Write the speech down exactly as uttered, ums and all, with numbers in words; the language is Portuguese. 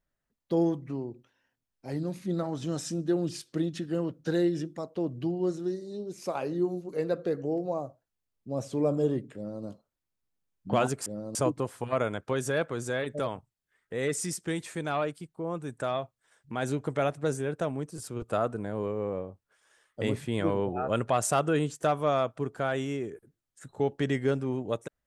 todo. Aí no finalzinho assim deu um sprint, ganhou três, empatou duas e saiu, ainda pegou uma, uma Sul-Americana. Quase que Bacana. saltou fora, né? Pois é, pois é, então. É esse sprint final aí que conta e tal. Mas o Campeonato Brasileiro tá muito disputado, né? O, É muito enfim, o, disputado. ano passado a gente tava por cair, ficou perigando o